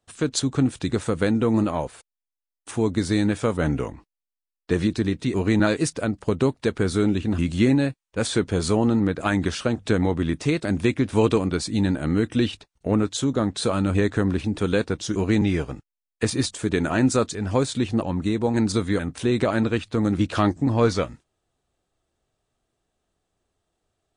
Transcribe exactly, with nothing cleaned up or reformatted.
für zukünftige Verwendungen auf. Vorgesehene Verwendung. Der Vitality Urinal ist ein Produkt der persönlichen Hygiene, das für Personen mit eingeschränkter Mobilität entwickelt wurde und es ihnen ermöglicht, ohne Zugang zu einer herkömmlichen Toilette zu urinieren. Es ist für den Einsatz in häuslichen Umgebungen sowie in Pflegeeinrichtungen wie Krankenhäusern,